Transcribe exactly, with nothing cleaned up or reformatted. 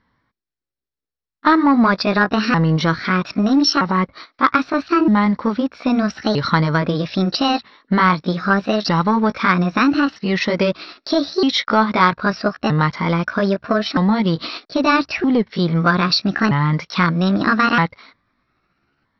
اما ماجرا به همینجا ختم نمی شود و اساساً منکوویتس نسخه خانواده فینچر مردی حاضر جواب و طعنه‌زن تصویر شده که هیچگاه در پاسخ به مطلق‌های پرشماری که در طول فیلم بارش می کنند کم نمی آورد.